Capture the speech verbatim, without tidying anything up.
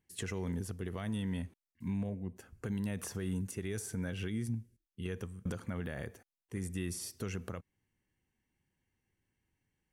с тяжелыми заболеваниями могут поменять свои интересы на жизнь, и это вдохновляет. Ты здесь тоже про